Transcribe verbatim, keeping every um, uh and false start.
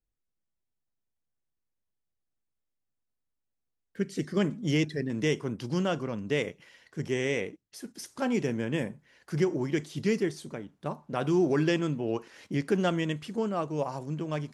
그치, 그건 이해되는데, 그건 누구나 그런데, 그게 습- 습관이 되면은, 그게 오히려 기대될 수가 있다? 나도 원래는 뭐, 일 끝나면은 피곤하고, 아, 운동하기